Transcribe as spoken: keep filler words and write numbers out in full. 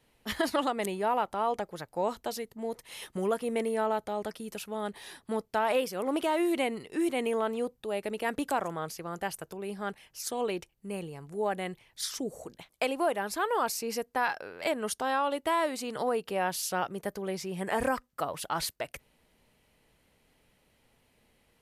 Sulla meni jalat alta, kun sä kohtasit mut. Mullakin meni jalat alta, kiitos vaan. Mutta ei se ollut mikään yhden, yhden illan juttu eikä mikään pikaromanssi, vaan tästä tuli ihan solid neljän vuoden suhde. Eli voidaan sanoa siis, että ennustaja oli täysin oikeassa, mitä tuli siihen rakkausaspektiin.